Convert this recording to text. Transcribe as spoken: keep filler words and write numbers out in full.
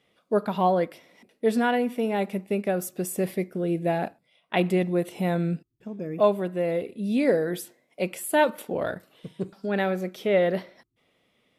workaholic. There's not anything I could think of specifically that I did with him Pillberry. over the years, except for when I was a kid.